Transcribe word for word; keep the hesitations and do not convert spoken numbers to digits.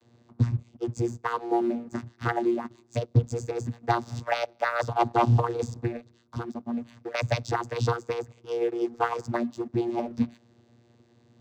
It is the moment, hallelujah, say it is this, the fragrance of the Holy Spirit comes upon me. Blessed translation says, he revives my drooping head.